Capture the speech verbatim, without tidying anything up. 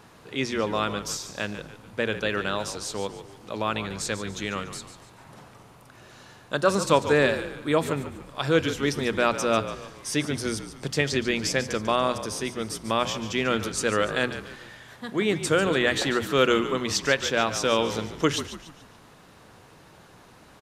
easier alignments and better data analysis, or aligning and assembling genomes. And it doesn't stop there. We often, I heard just recently about uh, sequences potentially being sent to Mars to sequence Martian genomes, et cetera. And we internally actually refer to when we stretch ourselves and push